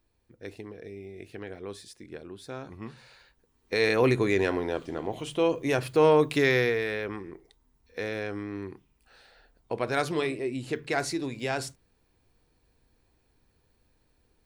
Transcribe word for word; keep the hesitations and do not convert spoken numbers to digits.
Έχει, είχε μεγαλώσει στη Γιαλούσα. Mm-hmm. Ε, όλη η οικογένειά μου είναι από την Αμμόχωστο. Γι' αυτό και ε, ο πατέρας μου είχε πιάσει δουλειά